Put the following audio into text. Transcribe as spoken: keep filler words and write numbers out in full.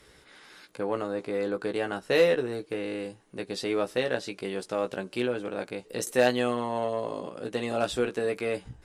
que bueno, de que lo querían hacer, de que, de que se iba a hacer, así que yo estaba tranquilo. Es verdad que este año he tenido la suerte de que